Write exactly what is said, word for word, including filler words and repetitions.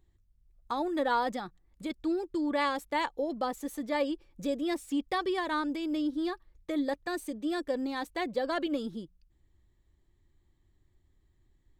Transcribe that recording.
अ'ऊं नराज आं जे तूं टूरै आस्तै ओह् बस्स सुझाई जेह्दियां सीटां बी आरामदेह् नेईं हियां ते लत्तां सिद्धियां करने आस्तै जगह बी नेईं ही।